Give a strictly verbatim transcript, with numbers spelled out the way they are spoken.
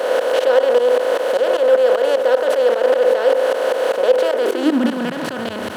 ஷாலினி, ஏன் என்னுடைய வரியை தாக்கல் செய்ய மறந்துவிட்டாய்? நேற்று அதை செய்யும்படி உன்னிடம் சொன்னேன்.